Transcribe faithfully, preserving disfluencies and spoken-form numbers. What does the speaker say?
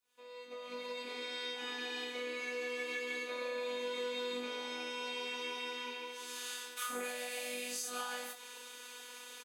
Praise life.